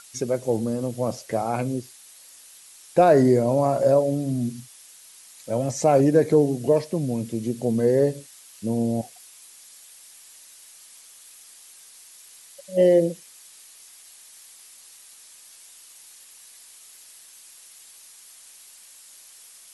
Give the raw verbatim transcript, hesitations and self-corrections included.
você vai comendo com as carnes. Tá aí, é uma, é um, é uma saída que eu gosto muito de comer. No, é,